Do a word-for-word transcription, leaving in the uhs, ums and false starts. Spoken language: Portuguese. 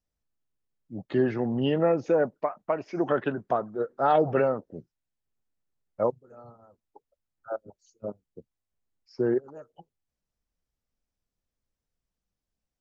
O queijo Minas é pa parecido com aquele padrão. Ah, o branco. É o branco. É, certo. Sei. Ele é